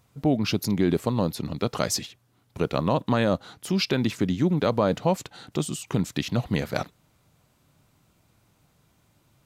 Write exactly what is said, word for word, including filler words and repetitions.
Bogenschützengilde von neunzehnhundertdreißig. Britta Nordmeier, zuständig für die Jugendarbeit, hofft, dass es künftig noch mehr werden.